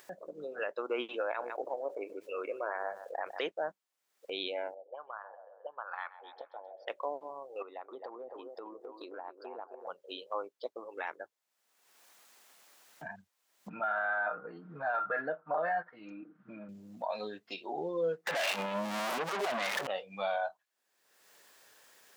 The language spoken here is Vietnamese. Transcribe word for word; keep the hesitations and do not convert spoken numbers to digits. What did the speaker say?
giống như là tôi đi rồi ông cũng không có tìm được người để mà làm tiếp á, thì nếu mà nếu mà làm thì chắc là sẽ có người làm với tôi thì tôi tôi chịu làm, chứ làm của mình thì thôi chắc tôi không làm đâu. À, mà, mà bên lớp mới á, thì um, mọi người kiểu cái đoạn lúc lúc là này cái đoạn mà